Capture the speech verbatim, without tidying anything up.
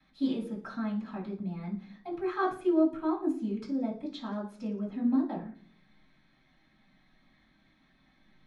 He is a kind hearted man, and perhaps he will promise you to let the child stay with her mother.